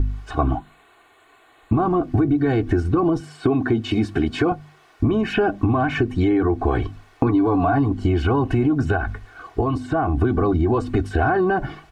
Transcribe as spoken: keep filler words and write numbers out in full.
слону. Мама выбегает из дома с сумкой через плечо. Миша машет ей рукой. У него маленький желтый рюкзак. Он сам выбрал его специально